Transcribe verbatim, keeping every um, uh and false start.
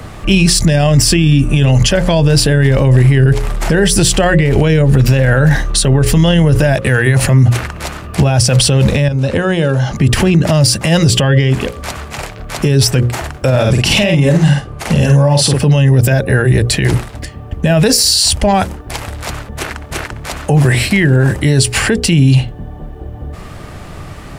east now and see, you know, check all this area over here. There's the Stargate way over there. So we're familiar with that area from last episode. And the area between us and the Stargate is the, uh, the canyon. And we're also familiar with that area too. Now this spot over here is pretty